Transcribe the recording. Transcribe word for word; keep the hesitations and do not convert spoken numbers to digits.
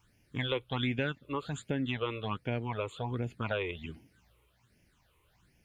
En la actualidad no se están llevando a cabo las obras para ello.